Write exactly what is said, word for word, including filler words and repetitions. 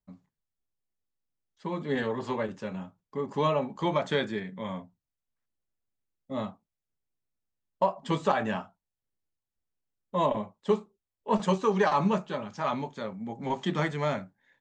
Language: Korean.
소 중에 여러 소가 있잖아. 그, 그거 하나, 그거 맞춰야지. 어, 어. 어, 젖소 아니야. 어, 젖, 어, 젖소 우리 안 먹잖아. 잘 안 먹잖아. 먹, 먹기도 하지만,